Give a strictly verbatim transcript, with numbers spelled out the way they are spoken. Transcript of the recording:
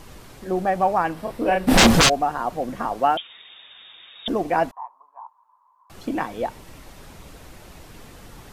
รู้ไหมเมื่อวานเพื่อนโทรมาหาผมถามว่าลูกงานแต่งมึงอะที่ไหนอะ